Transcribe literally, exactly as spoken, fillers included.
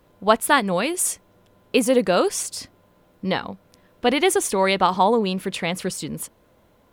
What's that noise? Is it a ghost? No, but it is a story about Halloween for transfer students.